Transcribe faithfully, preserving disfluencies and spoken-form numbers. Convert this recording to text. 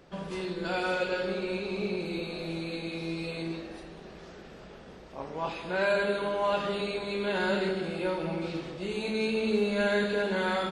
الرحمن الرحيم مالك يوم الدين إياك نعبد